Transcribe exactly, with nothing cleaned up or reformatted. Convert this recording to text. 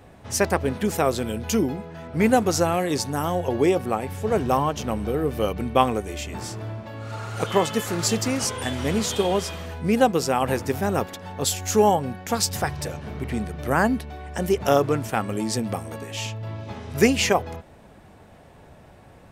Set up in two thousand two, Meena Bazaar is now a way of life for a large number of urban Bangladeshis. Across different cities and many stores, Meena Bazaar has developed a strong trust factor between the brand and the urban families in Bangladesh. They shop